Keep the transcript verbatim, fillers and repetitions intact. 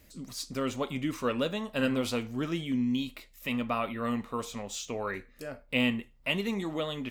There's what you do for a living, and then there's a really unique thing about your own personal story. Yeah. And anything you're willing to